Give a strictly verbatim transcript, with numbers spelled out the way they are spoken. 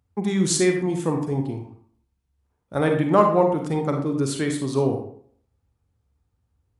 You saved me from thinking, and I did not want to think until this race was over.